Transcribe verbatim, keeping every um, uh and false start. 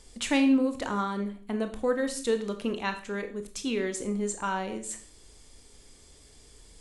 The train moved on, and the porter stood looking after it with tears in his eyes.